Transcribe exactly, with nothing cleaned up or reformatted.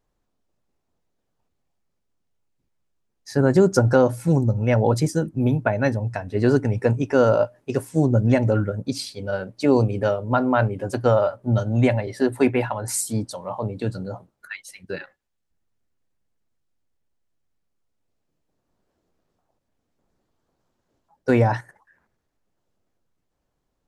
是的，就整个负能量，我其实明白那种感觉，就是跟你跟一个一个负能量的人一起呢，就你的慢慢你的这个能量啊，也是会被他们吸走，然后你就真的很开心这样。对呀，